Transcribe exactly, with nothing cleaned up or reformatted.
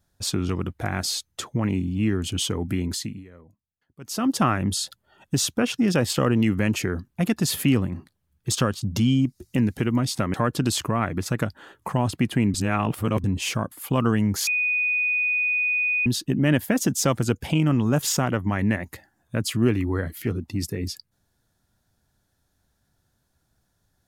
over the past twenty years or so being C E O. But sometimes, especially as I start a new venture, I get this feeling. It starts deep in the pit of my stomach. Hard to describe. It's like a cross between Zalford and sharp fluttering. It manifests itself as a pain on the left side of my neck. That's really where I feel it these days.